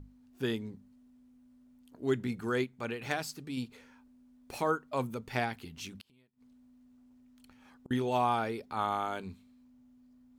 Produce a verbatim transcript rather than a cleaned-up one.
thing would be great, but it has to be part of the package. You can't rely on